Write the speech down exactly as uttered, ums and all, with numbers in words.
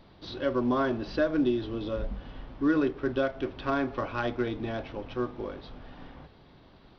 ever mined. The seventies was a really productive time for high-grade natural turquoise.